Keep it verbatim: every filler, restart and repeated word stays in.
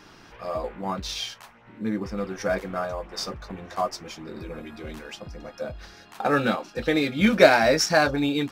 uh, launch maybe with another Dragon Eye on this upcoming C O T S mission that they're going to be doing or something like that. I don't know. If any of you guys have any